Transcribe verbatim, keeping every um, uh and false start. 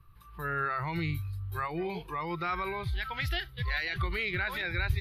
For our homie Raúl, Raúl Dávalos. ¿Ya comiste? ¿Ya, ya comí, gracias, gracias.